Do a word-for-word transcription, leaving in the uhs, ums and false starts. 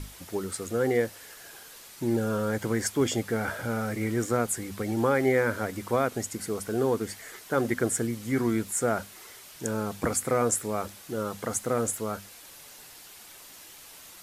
полю сознания, этого источника реализации, понимания, адекватности, всего остального. То есть там, где консолидируется пространство, пространство